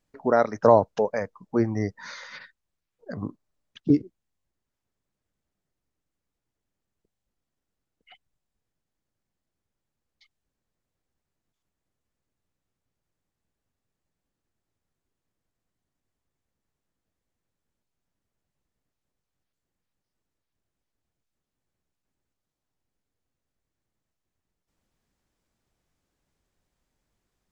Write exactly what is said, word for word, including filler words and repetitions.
curarli troppo, ecco, quindi ehm, chi-